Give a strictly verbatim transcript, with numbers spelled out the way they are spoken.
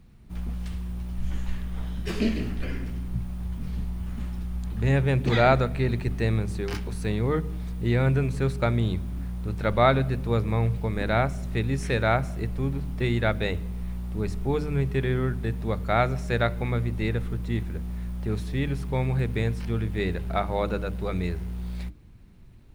Bem-aventurado aquele que teme o Senhor e anda nos seus caminhos. Do trabalho de tuas mãos comerás, feliz serás e tudo te irá bem. Tua esposa no interior de tua casa será como a videira frutífera, teus filhos como rebentos de oliveira, à roda da tua mesa.